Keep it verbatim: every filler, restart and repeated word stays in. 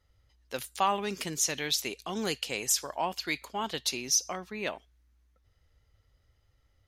The following considers the only case where all three quantities are real.